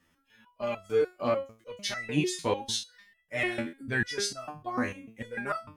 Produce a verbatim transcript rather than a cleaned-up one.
of the of, of Chinese folks, and they're just not buying, and they're not